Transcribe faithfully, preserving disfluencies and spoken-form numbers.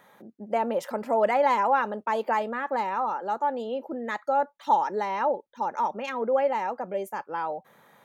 damage control ได้แล้วอ่ะมันไปไกลมากแล้วอ่ะแล้วตอนนี้คุณนัทก็ถอนแล้วถอนออกไม่เอาด้วยแล้วกับบริษัทเรา